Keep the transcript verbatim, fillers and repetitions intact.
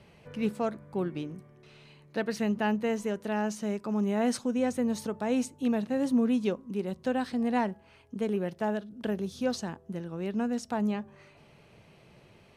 Clifford Colvin. Representantes de otras eh, comunidades judías de nuestro país y Mercedes Murillo, directora general de Libertad Religiosa del Gobierno de España,